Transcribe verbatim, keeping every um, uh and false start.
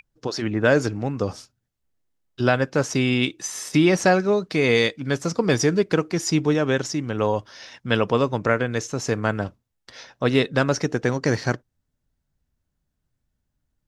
Posibilidades del mundo. La neta, sí, sí es algo que me estás convenciendo y creo que sí voy a ver si me lo, me lo puedo comprar en esta semana. Oye, nada más que te tengo que dejar